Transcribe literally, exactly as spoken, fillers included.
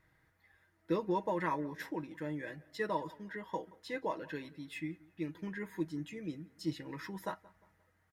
德国爆炸物处理专员接到通知后接管了这一地区，并通知附近居民进行了疏散。